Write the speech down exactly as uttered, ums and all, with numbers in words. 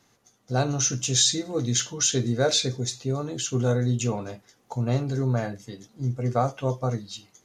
L'anno successivo discusse diverse questioni sulla religione con Andrew Melville in privato a Parigi.